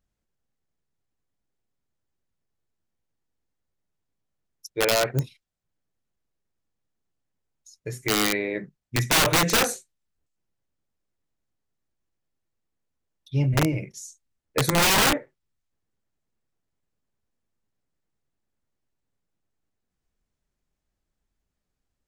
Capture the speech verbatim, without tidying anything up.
Esperar. Es que. ¿Dispara flechas? ¿Quién es? ¿Es un hombre?